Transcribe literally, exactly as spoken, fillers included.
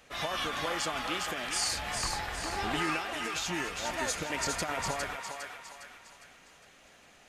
Parker plays on defense. Reunited this year after spending some time apart.